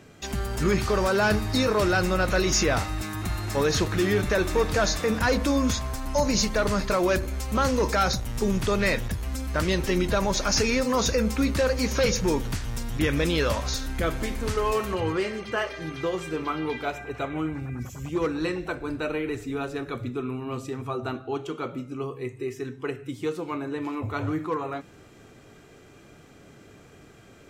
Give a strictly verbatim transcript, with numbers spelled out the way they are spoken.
Luis Corbalán y Rolando Natalicia. Podés suscribirte al podcast en iTunes o visitar nuestra web mangocast punto net. También te invitamos a seguirnos en Twitter y Facebook. Bienvenidos. Capítulo noventa y dos de MangoCast. Estamos en violenta cuenta regresiva hacia el capítulo número cien. Faltan ocho capítulos. Este es el prestigioso panel de MangoCast. Luis Corbalán.